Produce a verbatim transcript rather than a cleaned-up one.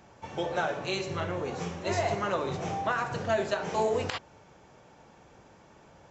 But no, here's my noise. Listen yeah. to my noise. Might have to close that door.